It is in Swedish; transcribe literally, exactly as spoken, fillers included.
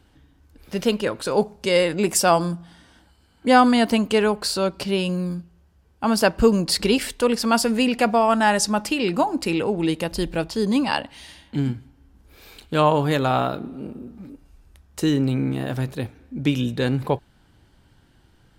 Det tänker jag också. Och eh, liksom, ja men jag tänker också kring ja, men så här, punktskrift och liksom, alltså vilka barn är det som har tillgång till olika typer av tidningar? Mm. Ja, och hela tidning, vad heter det, bilden.